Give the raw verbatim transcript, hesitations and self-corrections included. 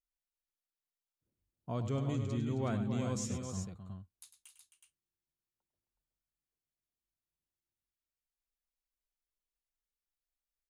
Ọjọ́ méje ló wà ní ọ̀sẹ̀ kan.